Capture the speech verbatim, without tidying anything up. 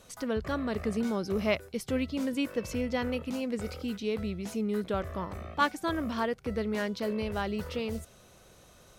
Welcome मरकजी मौजू है। इस स्टोरी की मजीद तफसील जानने के लिए विजिट कीजिए B B C news dot com. Pakistan और भारत के दरमियान चलने वाली ट्रेन